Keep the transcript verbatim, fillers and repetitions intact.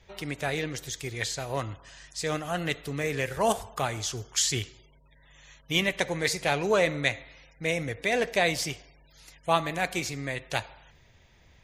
Kaikki, mitä ilmestyskirjassa on, se on annettu meille rohkaisuksi. Niin, että kun me sitä luemme, me emme pelkäisi, vaan me näkisimme, että